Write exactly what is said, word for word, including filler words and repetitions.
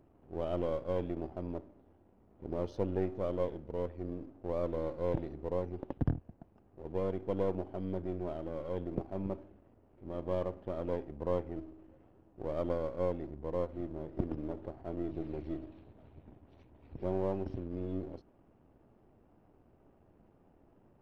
وعلى آل محمد كما صليت على إبراهيم وعلى آل إبراهيم وبارك على محمد وعلى آل محمد كما باركت على إبراهيم وعلى آل إبراهيم إنك حميد مجيد. يا مسلمين